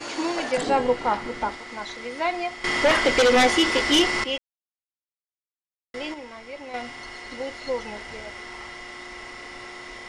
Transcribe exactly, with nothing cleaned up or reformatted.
Вручную, держа в руках вот так вот наше вязание, просто переносите и, к сожалению, наверное, будет сложно сделать.